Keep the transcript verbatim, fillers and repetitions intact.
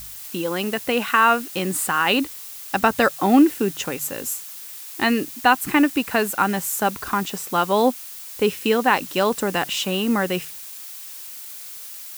feeling that they have inside about their own food choices. And that's kind of because on this subconscious level, they feel that guilt or that shame, or they